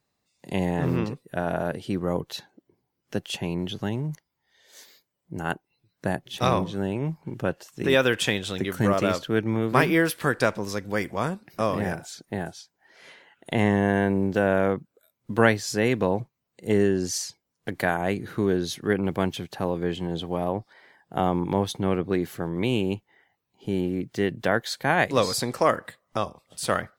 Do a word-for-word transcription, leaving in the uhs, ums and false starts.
and mm-hmm. uh, he wrote The Changeling, not that Changeling, oh. but the, the other Changeling the you Clint brought Eastwood up. Movie. My ears perked up. I was like, wait, what? Oh, yes, yeah. yes. And uh, Bryce Zabel is a guy who has written a bunch of television as well. Um, most notably for me, he did Dark Skies. Lois and Clark. Oh, sorry.